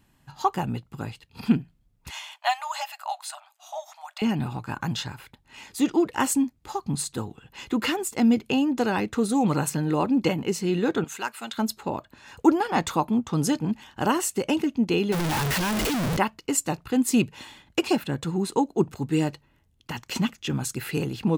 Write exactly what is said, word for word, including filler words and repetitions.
Hocker mitbräucht. Hm. Na, nu hef ich auch so'n hochmoderne Hocker anschafft. Süd ut assen Pockenstol. Du kannst er mit ein drei Tosom rasseln lorden, denn is he lütt und flack für'n Transport. Und nanner trocken, ton sitten, rast de enkelten Dele von der Akrane in. Dat is dat Prinzip. Ich hef dat to Hus auch ut probiert. Dat knackt schon was gefährlich, mol